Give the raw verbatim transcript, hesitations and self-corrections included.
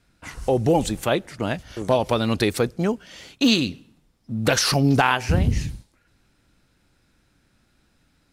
ou bons efeitos, não é? Podem não ter efeito nenhum, e das sondagens,